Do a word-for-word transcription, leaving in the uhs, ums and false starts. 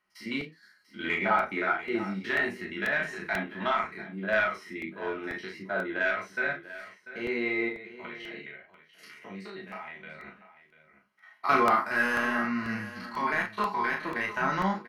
sì, legati a esigenze diverse, time to market diversi, con necessità diverse e quali scegliere? Fornisco dei driver. Allora, ehm, corretto, corretto Gaetano,